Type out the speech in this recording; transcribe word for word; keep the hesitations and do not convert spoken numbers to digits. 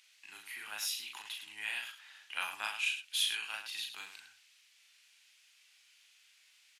Nos cuirassiers continuèrent leur marche sur Ratisbonne.